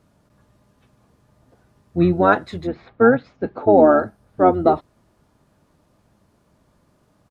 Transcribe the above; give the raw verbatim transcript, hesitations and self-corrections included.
We want to disperse the core from the